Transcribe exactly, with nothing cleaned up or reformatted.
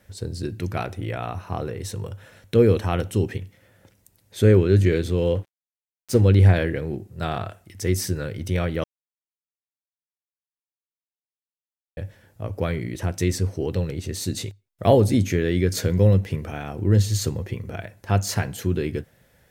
甚至杜卡迪啊、哈雷什么都有他的作品，所以我就觉得说这么厉害的人物，那这一次呢一定要邀呃关于他这一次活动的一些事情。然后我自己觉得一个成功的品牌啊，无论是什么品牌，它产出的一个